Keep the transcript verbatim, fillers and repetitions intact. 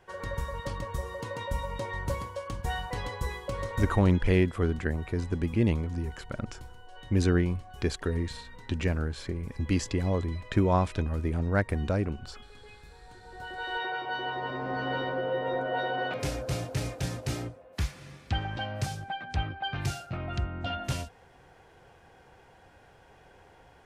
The coin paid for the drink is the beginning of the expense. Misery, disgrace, degeneracy, and bestiality too often are the unreckoned items.